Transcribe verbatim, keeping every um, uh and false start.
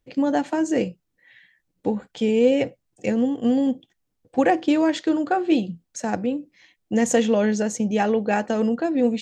que mandar fazer, porque eu não, não- por aqui eu acho que eu nunca vi, sabe? Nessas lojas assim de alugar, tal, eu nunca vi um